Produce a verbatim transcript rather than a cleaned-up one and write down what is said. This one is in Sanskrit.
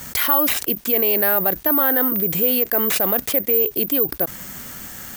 हाउस् इत्यनेन वर्तमानं विधेयकं समर्थ्यते इति उक्तम्।